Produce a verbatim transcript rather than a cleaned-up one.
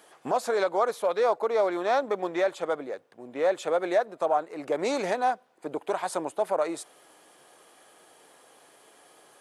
مصر إلى جوار السعودية وكوريا واليونان بمونديال شباب اليد. مونديال شباب اليد طبعا الجميل هنا في الدكتور حسن مصطفى رئيس